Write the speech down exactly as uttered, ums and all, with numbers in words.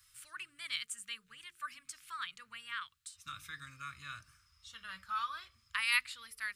Forty minutes as they waited for him to find a way out. He's not figuring it out yet. Should I call it? I actually started